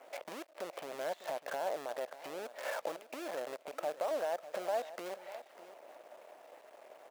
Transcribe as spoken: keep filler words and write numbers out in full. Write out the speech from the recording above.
Lied zum Thema Chakra im Magazin und Übe mit Nicole Baumgart zum Beispiel